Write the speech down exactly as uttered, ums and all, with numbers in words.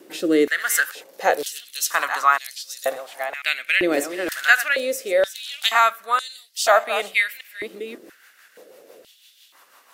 Actually, they must have patented this kind of design actually. Done it, but anyways, that's what I use here. I have one Sharpie in here for you.